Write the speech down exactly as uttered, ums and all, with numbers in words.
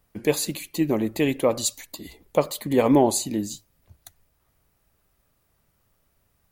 persécuté dans les territoires disputés, particulièrement en Silésie.